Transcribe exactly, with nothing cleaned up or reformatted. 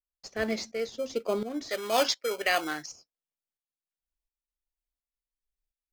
Estan estesos i comuns en molts programes.